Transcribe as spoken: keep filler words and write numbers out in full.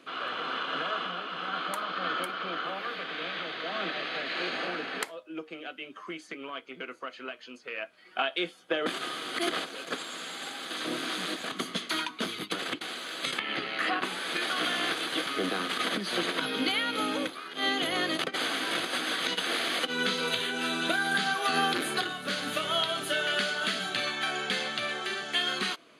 Looking at the increasing likelihood of fresh elections here, uh, if there is... You're down.